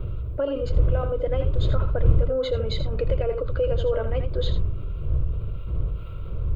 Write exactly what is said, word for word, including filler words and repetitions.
valimisreklaamide näitus Rahvarinde muuseumis ongi tegelikult kõige suurem näitus.